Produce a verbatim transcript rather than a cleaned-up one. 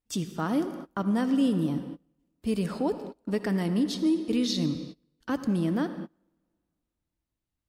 Ті-файл – обновление. Переход в экономичный режим. Отмена.